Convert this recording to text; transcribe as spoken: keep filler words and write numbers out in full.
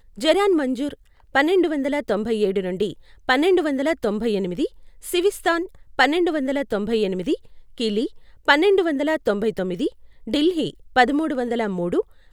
జరాన్ మంజుర్, పన్నెండు వందల తొంభై ఏడు నుండి పన్నెండు వందల తొంభై ఎనిమిది, సివిస్తాన్, పన్నెండు వందల తొంభై ఎనిమిది, కిలీ, పన్నెండు వందల తొంభై తొమ్మిది, ఢిల్లీ, పదమూడు వందల మూడు.